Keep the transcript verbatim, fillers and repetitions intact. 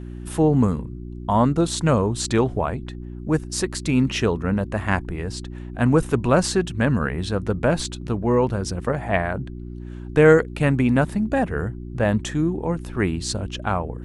Full moon. On the snow still white, with sixteen children at the happiest, and with the blessed memories of the best the world has ever had, there can be nothing better than two or three such hours.